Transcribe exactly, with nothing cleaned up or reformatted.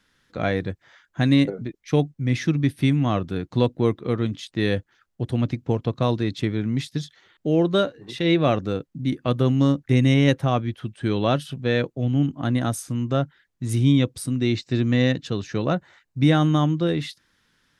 ayrı. Hani Evet. bi- çok meşhur bir film vardı. Clockwork Orange diye. Otomatik Portakal diye çevrilmiştir. Orada Hı hı. şey vardı. Bir adamı deneye tabi tutuyorlar ve onun hani aslında zihin yapısını değiştirmeye çalışıyorlar. Bir anlamda işte